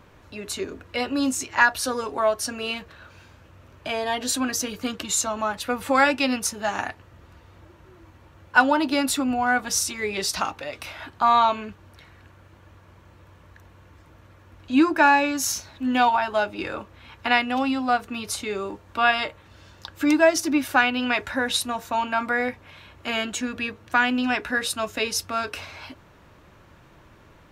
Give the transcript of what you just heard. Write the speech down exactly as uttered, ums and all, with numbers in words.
YouTube. It means the absolute world to me, and I just want to say thank you so much. But before I get into that, I want to get into more of a serious topic. Um, you guys know I love you, and I know you love me too, but for you guys to be finding my personal phone number and to be finding my personal Facebook,